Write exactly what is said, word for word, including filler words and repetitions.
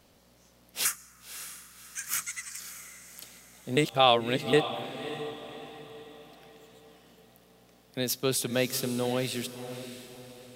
And they call ring it. And it's supposed to make some noise. You're